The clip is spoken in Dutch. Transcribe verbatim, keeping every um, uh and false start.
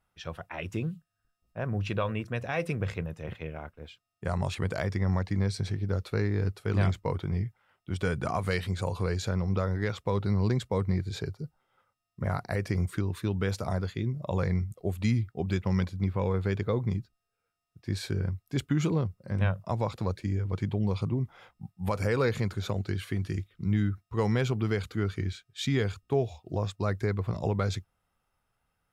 is over Eiting. Hè, moet je dan niet met Eiting beginnen tegen Heracles? Ja, maar als je met Eiting en Martinez, dan zet je daar twee, uh, twee ja. linkspoten neer. Dus de, de afweging zal geweest zijn om daar een rechtspoot en een linkspoot neer te zetten. Maar ja, Eiting viel, viel best aardig in. Alleen of die op dit moment het niveau heeft, weet ik ook niet. Het is, uh, het is puzzelen en ja. afwachten wat hij, wat hij donderdag gaat doen. Wat heel erg interessant is, vind ik, nu Promes op de weg terug is, Ziyech toch last blijkt te hebben van allebei zijn